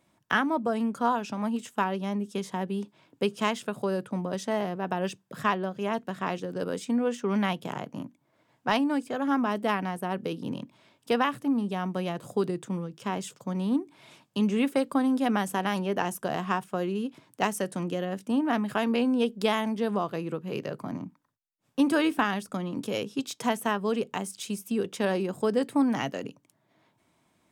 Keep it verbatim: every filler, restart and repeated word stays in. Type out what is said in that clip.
اما با این کار شما هیچ فرآیندی که شبیه به کشف خودتون باشه و براش خلاقیت به خرج داده باشین رو شروع نکردین. و این نکته رو هم باید در نظر بگیرین که وقتی میگم باید خودتون رو کشف کنین، اینجوری فکر کنین که مثلا یه دستگاه حفاری دستتون گرفتین و میخواین برین یک گنج واقعی رو پیدا کنین. اینطوری فرض کنین که هیچ تصوری از چیستی و چرایی خودتون ندارین.